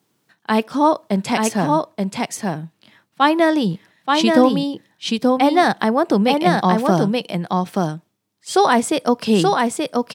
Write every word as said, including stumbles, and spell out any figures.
I called and text I her. called and text her. Finally, Finally, she told me, she told me, Anna, I want to make Anna, an offer. I want to make an offer. So I said, okay. So I said, okay.